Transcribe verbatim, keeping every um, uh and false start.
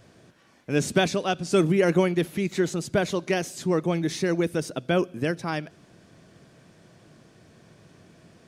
In this special episode, we are going to feature some special guests who are going to share with us about their time